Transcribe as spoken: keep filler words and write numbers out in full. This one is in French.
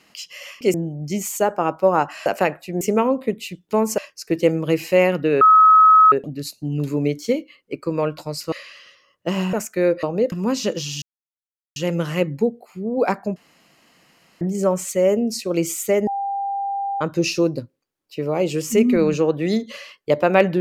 Qu'elles me disent ça par rapport à enfin, que tu c'est marrant que tu penses à ce que tu aimerais faire de de ce nouveau métier et comment le transformer. Heu, parce que moi, je je j'aimerais beaucoup accom mise en scène sur les scènes un peu chaudes, tu vois? Et je sais Mmh. qu'aujourd'hui, il y a pas mal de